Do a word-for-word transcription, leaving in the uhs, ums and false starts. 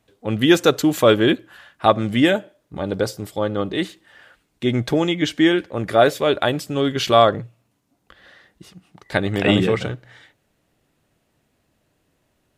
Und wie es der Zufall will, haben wir, meine besten Freunde und ich, gegen Toni gespielt und Greifswald eins null geschlagen. Ich, kann ich mir gar nicht vorstellen.